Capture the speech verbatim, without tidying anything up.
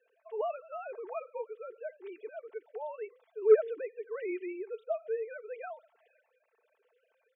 A lot of times we want to focus on technique and have a good quality, and we have to make the gravy and the stuffing and everything else.